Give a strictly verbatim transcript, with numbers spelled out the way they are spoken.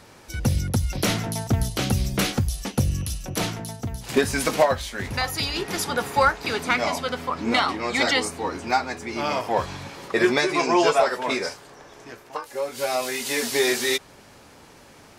This is the Park Street. Now, so you eat this with a fork? You attack no. this with a fork? No, no you don't attack just... with a fork. It's not meant to be eaten oh. with a fork. It is meant to be eaten just like a pita. Yeah, go Jolly, get busy.